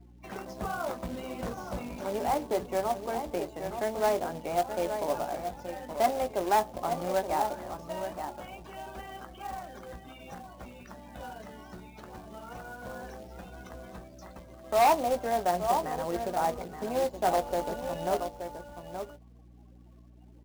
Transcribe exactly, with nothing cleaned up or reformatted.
When you exit Journal Square Station, turn right on J F K Boulevard. Then make a left on Newark Avenue. For all major events in Mana, we provide continuous shuttle service from Nook